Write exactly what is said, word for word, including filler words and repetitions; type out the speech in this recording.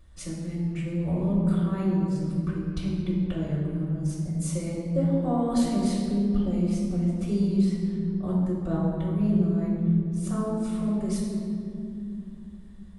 inventing all kinds of pretended diagrams and said the horse has been placed by thieves on the boundary line south from this